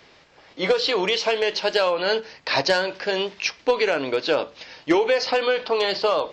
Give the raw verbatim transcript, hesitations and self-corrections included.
이것이 우리 삶에 찾아오는 가장 큰 축복이라는 거죠. 욥의 삶을 통해서